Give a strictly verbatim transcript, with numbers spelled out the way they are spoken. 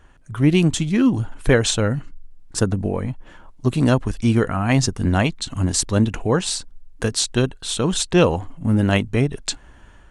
"Greeting to you, fair sir," said the boy, looking up with eager eyes at the knight on his splendid horse, that stood so still when the knight bade it.